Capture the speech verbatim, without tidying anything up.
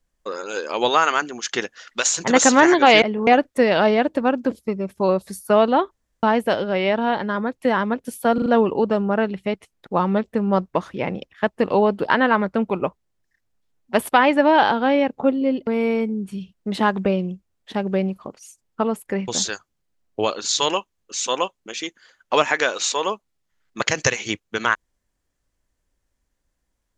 آه، والله انا ما عندي مشكله، بس انت انا بس في كمان حاجه في. غير- غيرت غيرت برضو في في في الصالة. عايزة اغيرها. انا عملت عملت الصالة والأوضة المرة اللي فاتت، وعملت المطبخ، يعني خدت الأوض انا اللي عملتهم كلهم. بس فعايزة بقى اغير كل الالوان دي، مش عجباني. مش عجباني خالص، خلاص كرهتها. بص يا، هو الصاله الصاله ماشي. اول حاجه الصاله مكان ترحيب، بمعنى